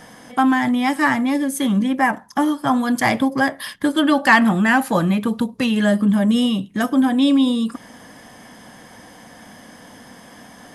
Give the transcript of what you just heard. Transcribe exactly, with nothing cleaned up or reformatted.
ประมาณเนี้ยค่ะเนี่ยคือสิ่งที่แบบเออกังวลใจทุกและทุกฤดูกาลของหน้าฝนในทุกๆปีเลยคุณโทนี่แล้วคุณโทนี่มี